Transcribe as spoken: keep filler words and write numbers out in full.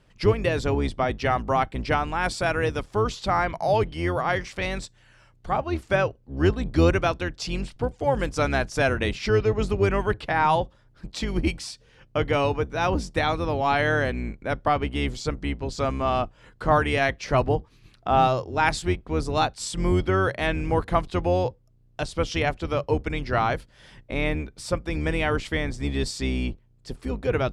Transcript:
Joined as always by John Brock. And John, last Saturday, the first time all year Irish fans probably felt really good about their team's performance on that Saturday. Sure, there was the win over Cal two weeks ago, but that was down to the wire, and that probably gave some people some uh, cardiac trouble. Uh, last week was a lot smoother and more comfortable, especially after the opening drive, and something many Irish fans needed to see to feel good about